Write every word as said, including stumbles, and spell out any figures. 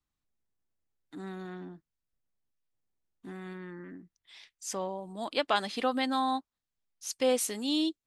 うーん、うーん。そう、もう、やっぱあの広めのスペースに